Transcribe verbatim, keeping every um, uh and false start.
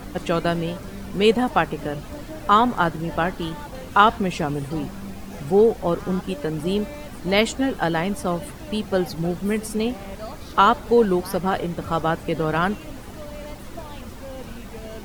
चौदह में मेधा पाटेकर आम आदमी पार्टी आप में शामिल हुई। वो और उनकी तंजीम national alliance of peoples movements ने आप को लोकसभा इंतखाबात के दौरान